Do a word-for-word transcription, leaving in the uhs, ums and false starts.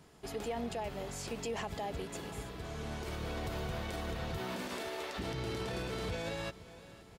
With young drivers who do have diabetes.